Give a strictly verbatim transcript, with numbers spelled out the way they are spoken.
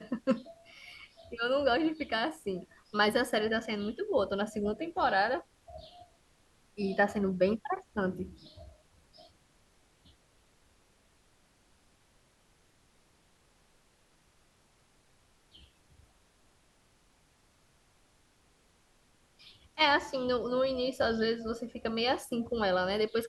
Eu não gosto de ficar assim. Mas a série tá sendo muito boa. Tô na segunda temporada e tá sendo bem interessante. É assim, no, no início, às vezes, você fica meio assim com ela, né? Depois